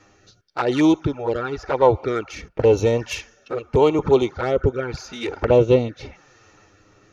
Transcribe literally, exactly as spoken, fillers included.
Ailton Moraes Cavalcante. Presente. Antônio Policarpo Garcia. Presente.